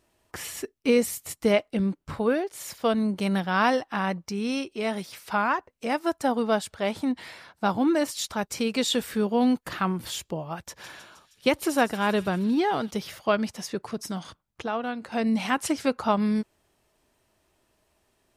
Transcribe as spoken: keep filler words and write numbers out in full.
ist der Impuls von General A D Erich Fahrt. Er wird darüber sprechen, warum ist strategische Führung Kampfsport. Jetzt ist er gerade bei mir und ich freue mich, dass wir kurz noch plaudern können. Herzlich willkommen.